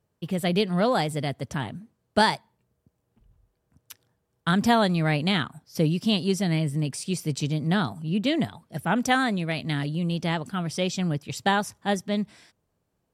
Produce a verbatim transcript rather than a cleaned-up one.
because I didn't realize it at the time. But I'm telling you right now, so you can't use it as an excuse that you didn't know. You do know. If I'm telling you right now, you need to have a conversation with your spouse, husband,